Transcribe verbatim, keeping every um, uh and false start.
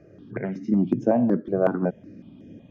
Провести неофициальное пленарное